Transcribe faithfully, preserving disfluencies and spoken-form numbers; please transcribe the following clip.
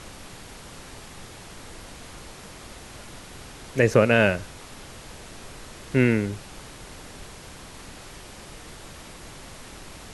ในสวนอ่าอืม